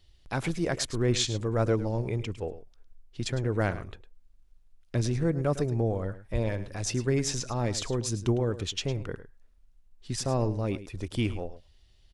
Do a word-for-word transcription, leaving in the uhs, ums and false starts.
After the expiration of a rather long interval, he turned around. As he heard nothing more, and as he raised his eyes towards the door of his chamber, he saw a light through the keyhole.